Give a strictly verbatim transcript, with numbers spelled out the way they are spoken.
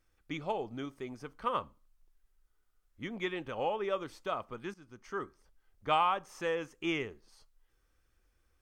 Behold, new things have come. You can get into all the other stuff, but this is the truth. God says is.